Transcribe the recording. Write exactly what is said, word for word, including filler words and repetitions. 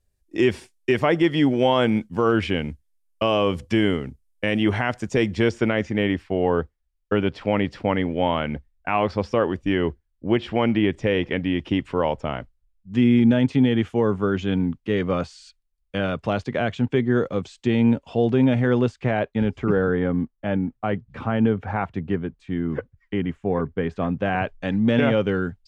if if I give you one version of Dune and you have to take just the nineteen eighty-four or the twenty twenty-one, Alex, I'll start with you. Which one do you take and do you keep for all time? The nineteen eighty-four version gave us a plastic action figure of Sting holding a hairless cat in a terrarium, and I kind of have to give it to eighty-four based on that and many yeah. other